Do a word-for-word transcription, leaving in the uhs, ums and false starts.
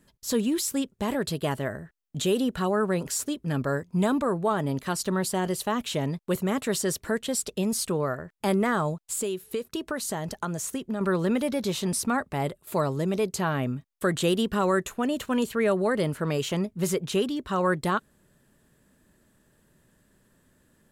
so you sleep better together. J D Power ranks Sleep Number number one in customer satisfaction with mattresses purchased in-store. And now, save fifty percent on the Sleep Number Limited Edition Smart Bed for a limited time. For J D Power twenty twenty-three award information, visit j d power dot com.